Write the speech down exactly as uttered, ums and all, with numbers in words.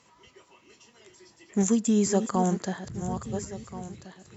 выйди из аккаунта